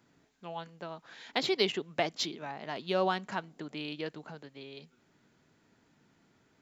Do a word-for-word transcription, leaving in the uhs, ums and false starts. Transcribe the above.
No wonder. Actually, they should batch it, right? Like year one come today, year two come today.